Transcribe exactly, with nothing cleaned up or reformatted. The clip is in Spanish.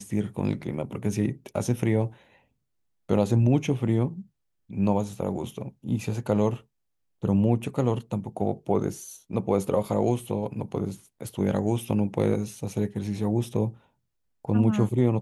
resistir con el clima, porque si hace frío, pero hace mucho frío, no vas a estar a gusto. Y si hace calor, pero mucho calor, tampoco puedes, no puedes trabajar a gusto, no puedes estudiar a gusto, no puedes hacer ejercicio a gusto. Con mucho Ujú. frío no